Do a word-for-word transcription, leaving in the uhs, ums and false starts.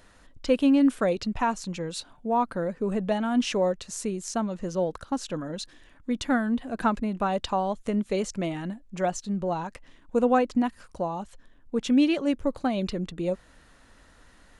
Taking in freight and passengers, Walker, who had been on shore to see some of his old customers, returned accompanied by a tall, thin-faced man, dressed in black, with a white neckcloth, which immediately proclaimed him to be a